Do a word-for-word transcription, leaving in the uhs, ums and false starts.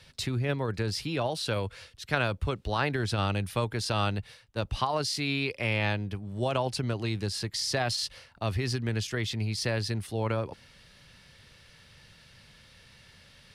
to him, or does he also just kind of put blinders on and focus on the policy and what ultimately the success of his administration, he says, in Florida?